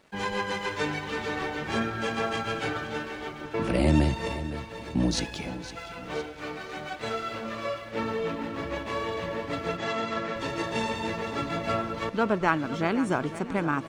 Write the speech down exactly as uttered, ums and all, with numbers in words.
Vreme muzike. Dobar dan vam želi Zorica Premata.